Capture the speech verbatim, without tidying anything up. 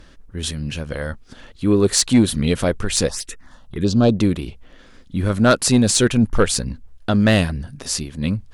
resumed Javert. "You will excuse me if I persist. It is my duty. You have not seen a certain person, a man, this evening.